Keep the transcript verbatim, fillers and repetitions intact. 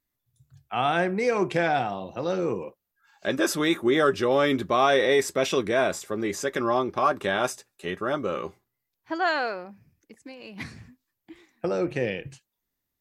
I'm NeoCal. Hello. And this week we are joined by a special guest from the Sick and Wrong podcast, Kate Rambo. Hello, it's me. Hello, Kate.